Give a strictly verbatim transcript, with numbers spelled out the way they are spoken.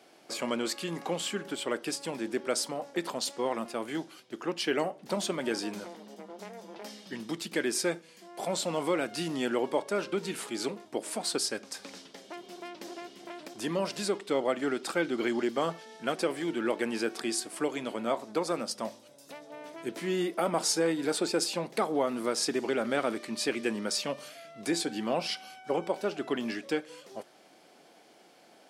Manoskin consulte sur la question des déplacements et transports l'interview de Claude Chelan dans ce magazine. Une boutique à l'essai prend son envol à Digne, le reportage d'Odile Frison pour Force sept. Dimanche dix octobre a lieu le trail de Gréoux-les-Bains, l'interview de l'organisatrice Florine Renard dans un instant. Et puis à Marseille, l'association Carouane va célébrer la mer avec une série d'animations dès ce dimanche, le reportage de Colline Jutet en